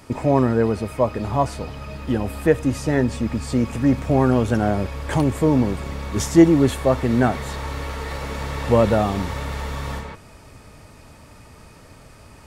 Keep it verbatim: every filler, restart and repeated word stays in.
corner there was a fucking hustle. You know, fifty cents, you could see three pornos and a kung fu movie. The city was fucking nuts. But, um,